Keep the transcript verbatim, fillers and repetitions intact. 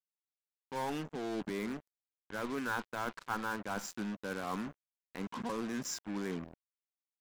Fong Ho Beng, Raghunatha Kanagasundaram, and Colin Schooling.